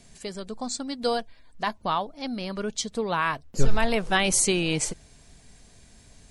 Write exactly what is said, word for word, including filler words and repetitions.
Defesa do Consumidor, da qual é membro titular. Você vai levar esse... esse...